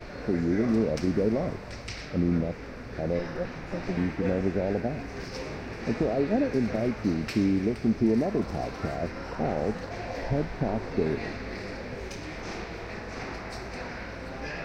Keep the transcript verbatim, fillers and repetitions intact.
for you in your everyday life. I mean, that's kind of what Simple Use Your Nerve is all about. And so I want to invite you to listen to another podcast called TED Talk Daily.